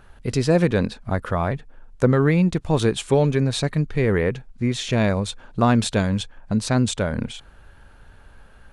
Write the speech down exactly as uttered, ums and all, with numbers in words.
"It is evident," I cried. "The marine deposits formed in the second period, these shales, limestones, and sandstones."